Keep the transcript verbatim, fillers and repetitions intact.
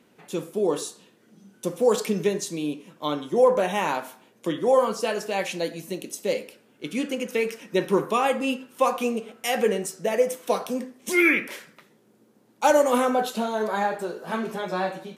to force to force convince me on your behalf for your own satisfaction that you think it's fake. If you think it's fake, then provide me fucking evidence that it's fucking fake. I don't know how much time I have to, how many times I have to keep